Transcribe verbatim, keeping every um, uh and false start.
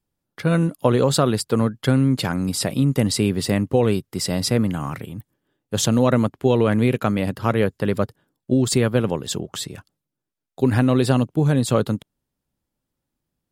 Chen oli osallistunut Zhenjiangissa intensiiviseen poliittiseen seminaariin, jossa nuoremmat puolueen virkamiehet harjoittelivat uusia velvollisuuksia. Kun hän oli saanut puhelinsoiton